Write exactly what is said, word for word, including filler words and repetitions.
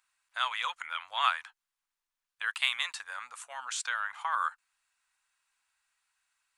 Now he opened them wide. There came into them the former staring horror.